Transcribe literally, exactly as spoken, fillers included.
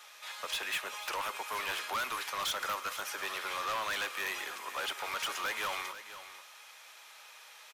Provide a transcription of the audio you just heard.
Zaczęliśmy trochę popełniać błędów i to nasza gra w defensywie nie wyglądała najlepiej, bodajże po meczu z Legią